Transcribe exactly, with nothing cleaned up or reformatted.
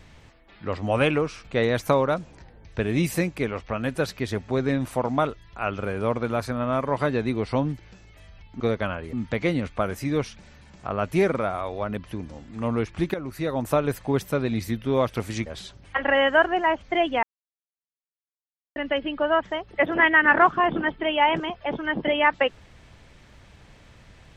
Los modelos que hay hasta ahora predicen que los planetas que se pueden formar alrededor de las enanas rojas, ya digo, son de Canarias, pequeños, parecidos a la Tierra o a Neptuno. Nos lo explica Lucía González Cuesta del Instituto de Astrofísicas. Alrededor de la estrella treinta y cinco doce es una enana roja, es una estrella M, es una estrella pequeña.